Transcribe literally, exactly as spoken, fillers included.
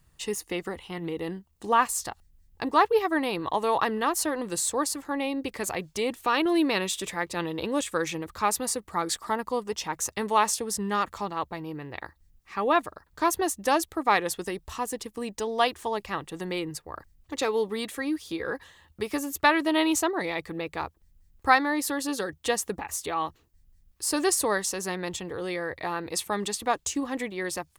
his favorite handmaiden, Vlasta. I'm glad we have her name, although I'm not certain of the source of her name because I did finally manage to track down an English version of Cosmas of Prague's Chronicle of the Czechs, and Vlasta was not called out by name in there. However, Cosmas does provide us with a positively delightful account of the Maiden's War, which I will read for you here because it's better than any summary I could make up. Primary sources are just the best, y'all. So this source, as I mentioned earlier, um, is from just about two hundred years